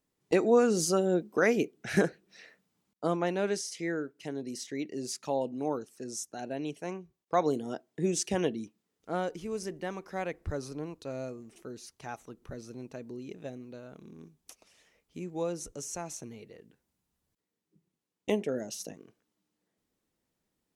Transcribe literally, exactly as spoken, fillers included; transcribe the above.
It was, uh, great. um, I noticed here Kennedy Street is called North. Is that anything? Probably not. Who's Kennedy? Uh, he was a Democratic president, uh, first Catholic president, I believe, and, um, he was assassinated. Interesting.